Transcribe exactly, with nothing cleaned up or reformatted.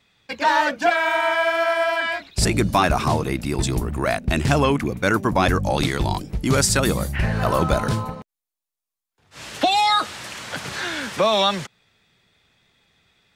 Gadget! Say goodbye to holiday deals you'll regret and hello to a better provider all year long. U S Cellular. Hello better. Four! Bo, I'm...